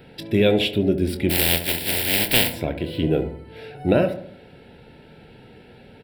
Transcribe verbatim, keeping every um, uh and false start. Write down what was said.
Sternstunde des Gymnasiums, sage ich Ihnen. Na,